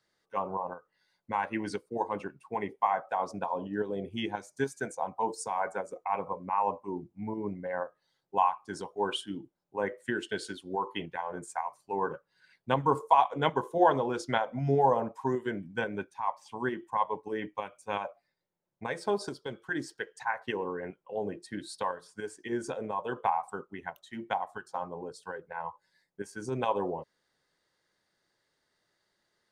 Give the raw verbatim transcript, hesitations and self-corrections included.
gun runner. Matt, he was a four hundred twenty-five thousand dollars yearling. He has distance on both sides as out of a Malibu Moon mare. Locked is a horse who, like Fierceness, is working down in South Florida. Number five, number four on the list, Matt, more unproven than the top three probably, but uh, Nice Host has been pretty spectacular in only two starts. This is another Baffert. We have two Bafferts on the list right now. This is another one.